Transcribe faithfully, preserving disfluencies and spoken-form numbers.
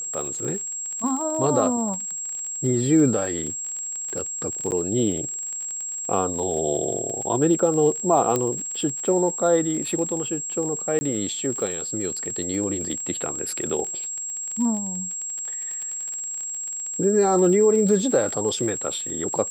たんですね。まだああ。にじゅう代だった頃に、あの、アメリカの、まあ、あの、出張の帰り、仕事の出張の帰りにいっしゅうかん休みをつけてニューオーリンズ行ってきたんですけど、うん。全然あのニューオーリンズ自体は楽しめたし、良かっ